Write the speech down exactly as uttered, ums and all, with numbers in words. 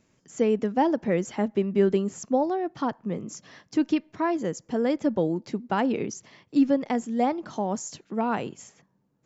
say developers have been building smaller apartments to keep prices palatable to buyers even as land costs rise.